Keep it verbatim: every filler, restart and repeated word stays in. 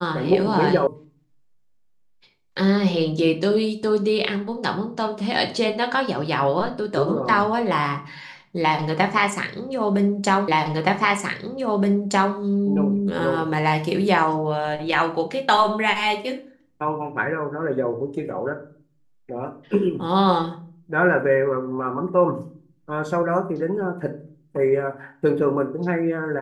Ờ, bạn hiểu muốn miếng rồi. dầu. À, hèn gì tôi tôi đi ăn bún đậu mắm tôm thế ở trên nó có dầu dầu á, tôi Đúng tưởng rồi. đâu á là là người ta pha sẵn vô bên trong là người ta pha sẵn vô bên trong No, ờ, no. mà là kiểu dầu ờ, dầu của cái tôm ra chứ. Không, không phải đâu, nó là dầu của chiên đậu đó. Đó. Ờ. Đó là về mà mắm tôm. À, sau đó thì đến ờ, thịt. Thì ờ, thường thường mình cũng hay ờ,